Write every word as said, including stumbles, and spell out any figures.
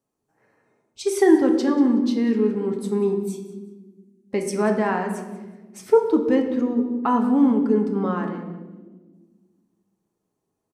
și se întorceau în ceruri mulțumiți. Pe ziua de azi, Sfântul Petru a avut un gând mare.